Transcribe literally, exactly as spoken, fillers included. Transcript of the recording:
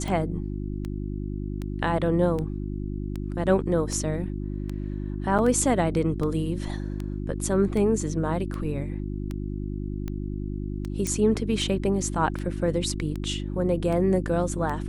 head. I don't know. I don't know, sir. I always said I didn't believe, but some things is mighty queer. He seemed to be shaping his thought for further speech, when again the girl's laugh